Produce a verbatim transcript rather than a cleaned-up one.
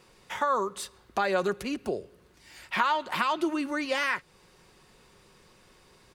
hurt by other people? How, how do we react?